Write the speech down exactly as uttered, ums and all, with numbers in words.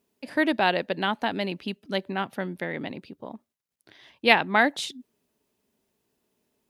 I heard about it, but not that many people, like not from very many people. Yeah, March.